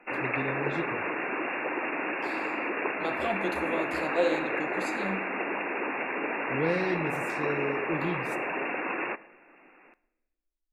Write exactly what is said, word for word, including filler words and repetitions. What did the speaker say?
C'est de la magie, quoi. Mais après, on peut trouver un travail à l'époque aussi. Hein. Ouais, mais ce serait horrible.